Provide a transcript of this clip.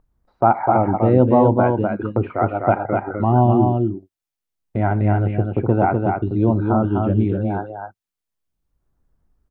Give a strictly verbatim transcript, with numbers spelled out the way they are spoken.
الصحراء البيضاء وبعدين بيخشوا على بحر الرمال. يعني أنا شفته كذا على التلفزيون، حاجة جميلة يعني.